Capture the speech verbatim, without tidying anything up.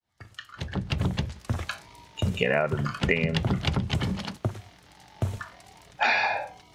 Get out of the damn...